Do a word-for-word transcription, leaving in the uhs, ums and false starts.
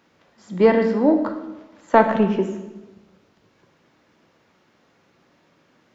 сберзвук сакрифис